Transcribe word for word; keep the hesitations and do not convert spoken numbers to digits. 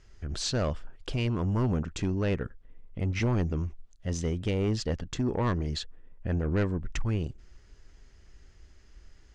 himself came a moment or two later and joined them as they gazed at the two armies and the river between.